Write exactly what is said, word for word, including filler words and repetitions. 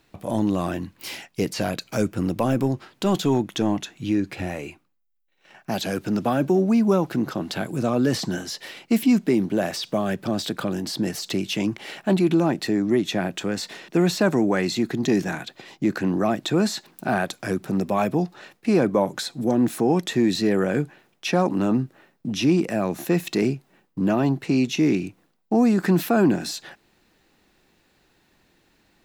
online. It's at open the bible dot org dot U K. At Open the Bible, we welcome contact with our listeners. If you've been blessed by Pastor Colin Smith's teaching and you'd like to reach out to us, there are several ways you can do that. You can write to us at Open the Bible, P O Box one four two zero, Cheltenham, G L fifty, nine P G, or you can phone us